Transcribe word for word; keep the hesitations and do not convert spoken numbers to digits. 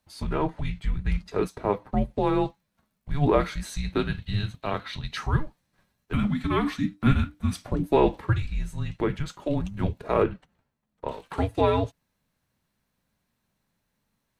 So now if we do the test path profile, we will actually see that it is actually true. And then we can actually edit this profile pretty easily by just calling notepad uh, profile.